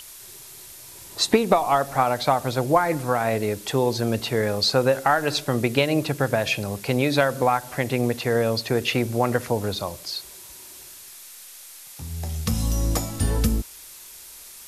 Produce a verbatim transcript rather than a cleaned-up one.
Speedball Art Products offers a wide variety of tools and materials so that artists from beginning to professional can use our block printing materials to achieve wonderful results.